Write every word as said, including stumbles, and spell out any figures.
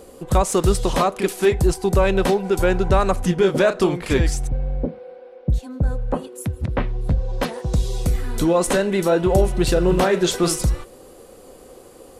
Krasser, bist doch hart gefickt, ist du deine Runde, wenn du danach die Bewertung kriegst. Du hast Envy, weil du auf mich ja nur neidisch bist.